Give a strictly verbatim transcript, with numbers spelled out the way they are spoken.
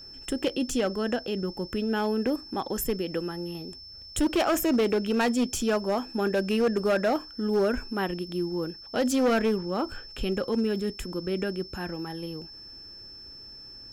Tuke itiyo godo e duoko piny maundu ma osebedo mang'eny. Tuke osebedo gima ji tiyogo mondo giyud godo luor margi giwuon. Ojiwo riwruok kendo omiyo jotugo bedo gi paro maliw.